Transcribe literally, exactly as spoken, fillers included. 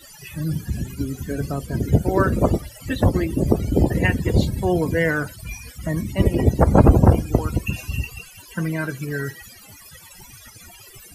We read about that before. Physically, the head gets full of air, and any, any warp coming out of here